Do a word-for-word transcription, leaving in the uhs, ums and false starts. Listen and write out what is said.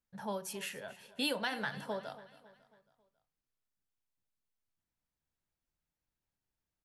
馒头其实也有卖馒头的。